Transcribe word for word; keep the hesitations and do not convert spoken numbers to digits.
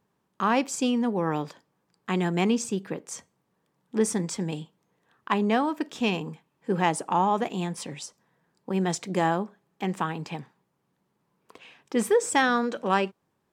I've seen the world. I know many secrets. Listen to me. I know of a king who has all the answers. We must go and find him." Does this sound like